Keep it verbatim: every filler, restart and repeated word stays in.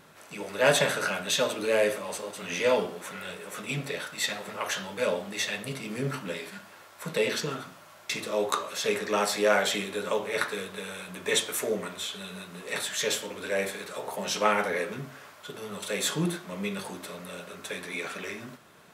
die onderuit zijn gegaan. En zelfs bedrijven als, als een Shell of een, of een Imtech, die zijn, of een AkzoNobel, die zijn niet immuun gebleven voor tegenslagen. Je ziet ook, zeker het laatste jaar, zie je dat ook echt de, de, de best performance, de, de echt succesvolle bedrijven het ook gewoon zwaarder hebben. Ze doen het nog steeds goed, maar minder goed dan, dan twee, drie jaar geleden.